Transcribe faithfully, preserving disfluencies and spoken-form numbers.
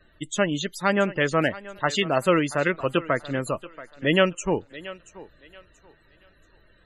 이천이십사 년 대선에 다시 나설 의사를 거듭 밝히면서 내년 초